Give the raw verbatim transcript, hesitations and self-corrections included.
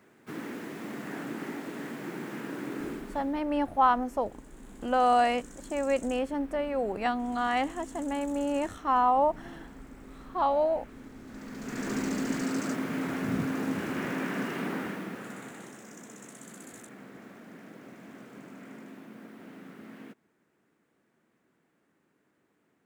ฉันไม่มีความสุขเลยชีวิตนี้ฉันจะอยู่ยังไงถ้าฉันไม่มีเขาเขา